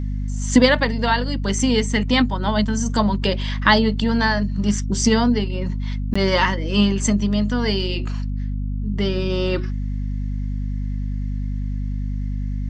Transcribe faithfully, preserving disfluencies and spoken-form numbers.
se hubiera perdido algo y pues sí, es el tiempo, ¿no? Entonces como que hay aquí una discusión de, de, ah, el sentimiento de, de